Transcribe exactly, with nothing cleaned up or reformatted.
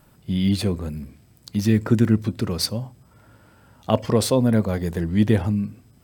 이 이적은 이제 그들을 붙들어서 앞으로 써내려가게 될 위대한